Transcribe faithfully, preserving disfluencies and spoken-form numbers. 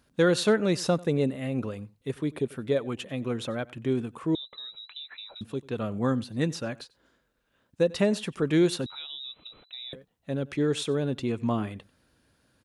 There is certainly something in angling, if we could forget which anglers are apt to do the cruel inflicted on worms and insects, that tends to produce a and a pure serenity of mind.